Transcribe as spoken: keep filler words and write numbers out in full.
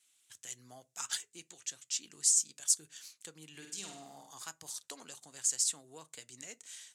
Certainement pas. Et pour Churchill aussi, parce que, comme il le dit en, en rapportant leur conversation au War Cabinet,